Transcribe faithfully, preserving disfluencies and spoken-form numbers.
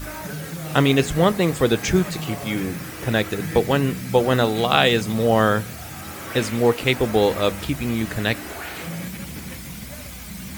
I mean, it's one thing for the truth to keep you connected, but when but when a lie is more is more capable of keeping you connected.